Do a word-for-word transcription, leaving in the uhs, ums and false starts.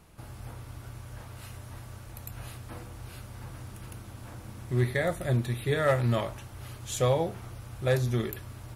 We have and here not, so let's do it.